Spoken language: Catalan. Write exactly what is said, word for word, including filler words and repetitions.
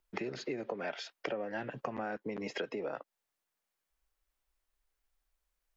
mercantils i de comerç, treballant com a administrativa.